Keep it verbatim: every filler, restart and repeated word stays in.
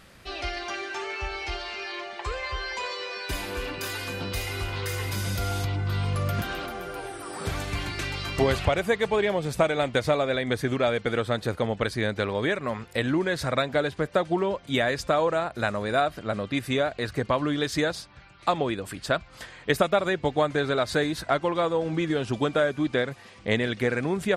Pues parece que podríamos estar en la antesala de la investidura de Pedro Sánchez como presidente del gobierno. El lunes arranca el espectáculo y a esta hora la novedad, la noticia, es que Pablo Iglesias ha movido ficha. Esta tarde, poco antes de las seis, ha colgado un vídeo en su cuenta de Twitter en el que renuncia